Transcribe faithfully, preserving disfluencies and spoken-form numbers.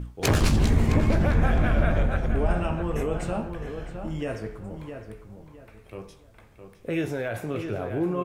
Ο Άννα μου ρώτσα ή Γιάζεκ μου. Έγινε συνεργαστή με το Σκλαβούνο.